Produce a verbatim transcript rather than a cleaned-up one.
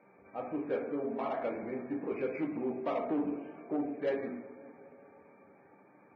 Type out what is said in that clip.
Associação Maracaibense de Projeto Judô para Todos, com sede